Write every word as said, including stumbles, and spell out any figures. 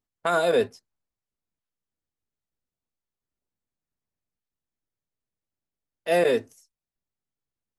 Ha, evet. Evet.